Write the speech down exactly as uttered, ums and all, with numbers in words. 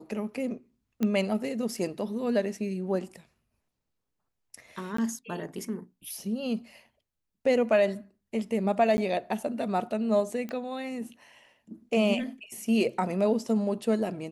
creo que menos de doscientos dólares ida y vuelta. Ah, es Y baratísimo. sí, pero para el, el tema para llegar a Santa Marta no sé cómo es. Eh, sí, a mí me gusta mucho el ambiente